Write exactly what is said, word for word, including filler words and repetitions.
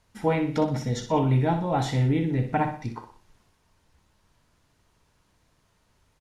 Fue entonces obligado a servir de práctico.